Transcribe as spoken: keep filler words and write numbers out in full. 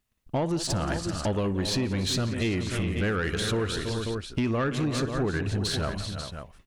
All this time, although receiving some aid from various sources, he largely supported himself.